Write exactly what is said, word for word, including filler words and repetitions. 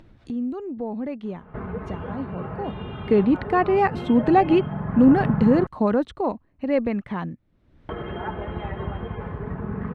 ᱤᱧ ᱫᱩᱧ ᱵᱚᱦᱲᱮ ᱜᱮᱭᱟ ᱡᱟᱦᱟᱸᱭ ᱦᱚᱲ ᱠᱚ ᱠᱨᱮᱰᱤᱴ ᱠᱟᱨᱰ ᱨᱮᱭᱟᱜ ᱥᱩᱫ ᱞᱟᱹᱜᱤᱫ ᱱᱩᱱᱟᱹᱜ ᱰᱷᱮᱨ ᱠᱷᱚᱨᱚᱪ ᱠᱚ ᱨᱮᱵᱮᱱ ᱠᱷᱟᱱ ᱾